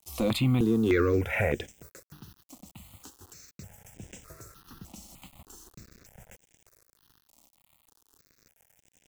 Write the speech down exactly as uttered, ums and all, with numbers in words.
thirty million year old head.